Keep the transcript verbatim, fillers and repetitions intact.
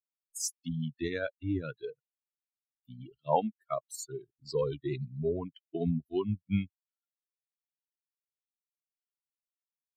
die der Erde. Die Raumkapsel soll den Mond umrunden